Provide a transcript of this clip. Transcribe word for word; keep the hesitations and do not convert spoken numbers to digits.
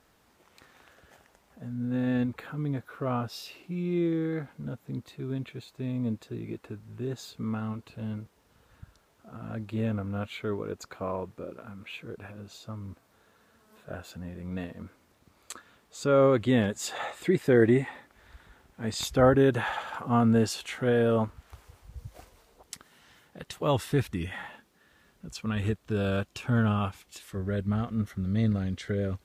And then coming across here, nothing too interesting until you get to this mountain. Uh, again, I'm not sure what it's called, but I'm sure it has some fascinating name. So again, it's three thirty. I started on this trail at twelve fifty. That's when I hit the turnoff for Red Mountain from the mainline trail.